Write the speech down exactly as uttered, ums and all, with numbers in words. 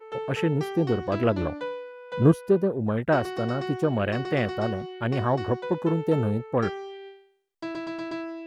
अशें नुस्तें धरपाक लागलों. नुस्तें तें उमळटा आसतना तिच्या म्हऱ्यांत तें येतालें आनी हांव घप्प करून ते न्हंयेंत पडलों.